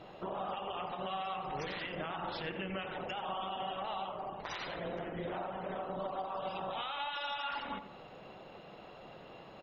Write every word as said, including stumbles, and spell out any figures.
الله ويناشد مقدار